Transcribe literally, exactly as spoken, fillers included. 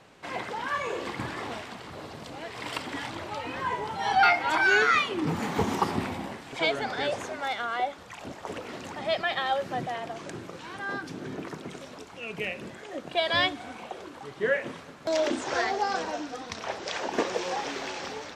I have some ice in my eye. I hit my eye with my paddle. Okay. Can I? You hear it?